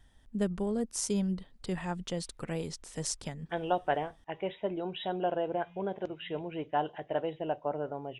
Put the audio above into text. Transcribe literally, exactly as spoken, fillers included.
The bullet seemed to have just grazed the skin. En l'òpera, aquesta llum sembla rebre una traducció musical a través de l'acord de do major.